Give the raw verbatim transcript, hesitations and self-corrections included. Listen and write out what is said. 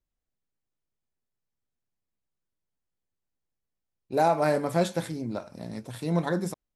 لا، ما هي ما فيهاش تخييم، لا يعني تخييم والحاجات دي صعبة.